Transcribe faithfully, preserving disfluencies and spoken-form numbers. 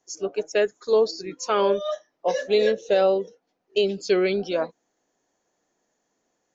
is located close to the town of Lilienfeld in Thuringia.